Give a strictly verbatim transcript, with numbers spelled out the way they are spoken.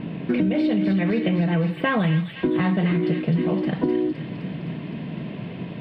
commission from everything that I was selling as an active consultant.